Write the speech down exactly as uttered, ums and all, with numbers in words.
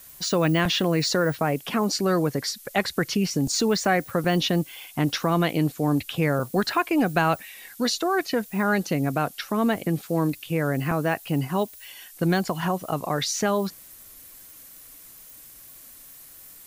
So a nationally certified counselor with ex- expertise in suicide prevention and trauma-informed care. We're talking about restorative parenting, about trauma-informed care and how that can help the mental health of ourselves